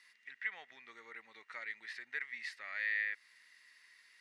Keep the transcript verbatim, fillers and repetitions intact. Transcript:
Il primo punto che vorremmo toccare in questa intervista è